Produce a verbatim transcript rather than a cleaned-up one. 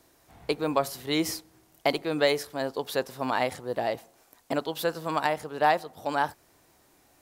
Ik ben Bas de Vries en ik ben bezig met het opzetten van mijn eigen bedrijf. En dat opzetten van mijn eigen bedrijf, dat begon eigenlijk